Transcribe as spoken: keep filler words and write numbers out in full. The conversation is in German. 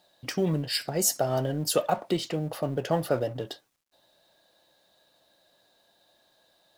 Bitumen-Schweißbahnen zur Abdichtung von Beton verwendet.